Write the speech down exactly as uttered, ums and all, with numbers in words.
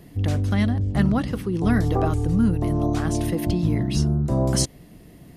Our planet, and what have we learned about the moon in the last fifty years?